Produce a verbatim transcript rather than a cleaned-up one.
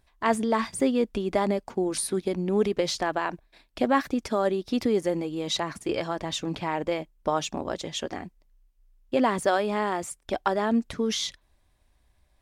از لحظه دیدن کورسوی نوری بشنوم که وقتی تاریکی توی زندگی شخصی احاطه‌شون کرده باش مواجه شدن. یه لحظه هایی هست که آدم توش